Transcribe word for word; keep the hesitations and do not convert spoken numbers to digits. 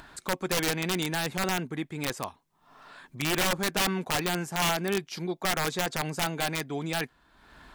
스코프 대변인은 이날 현안 브리핑에서 미러 회담 관련 사안을 중국과 러시아 정상 간에 논의할